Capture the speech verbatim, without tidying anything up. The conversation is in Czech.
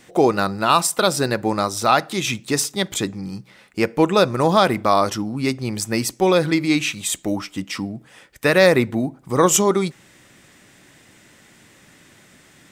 Oko na nástraze nebo na zátěži těsně před ní je podle mnoha rybářů jedním z nejspolehlivějších spouštěčů, které rybu v rozhodující